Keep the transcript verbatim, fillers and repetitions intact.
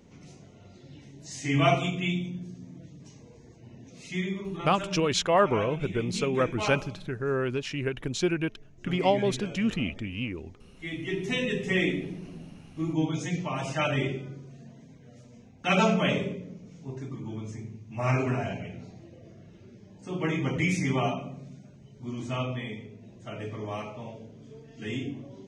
Mount Joy Scarborough had been so represented to her that she had considered it to be almost a duty to yield. So बड़ी बड़ी सेवा गुरु साहब ने साडे परिवार तो लई